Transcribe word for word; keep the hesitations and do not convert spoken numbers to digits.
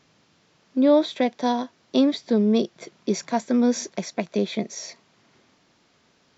Neostrata aims to meet its customers' expectations